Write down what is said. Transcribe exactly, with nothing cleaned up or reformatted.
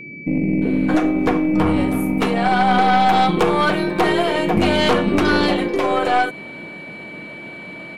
Este amor me quema el corazón.